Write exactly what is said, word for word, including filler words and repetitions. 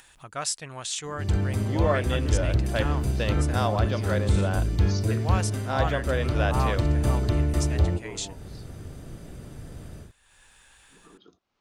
Augustine was sure to bring you are a ninja type of thing. Oh, I jumped right into that. It was I jumped right into that too. To help in his education.